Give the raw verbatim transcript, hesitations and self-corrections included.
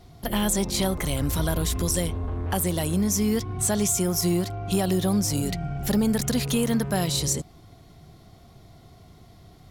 A Z gelcrème van La Roche-Posay. Azelainezuur, salicylzuur, hyaluronzuur. Vermindert terugkerende puistjes.